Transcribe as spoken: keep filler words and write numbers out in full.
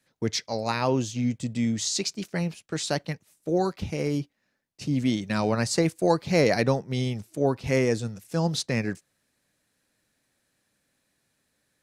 which allows you to do sixty frames per second, four K T V. Now, when I say four K, I don't mean four K as in the film standard.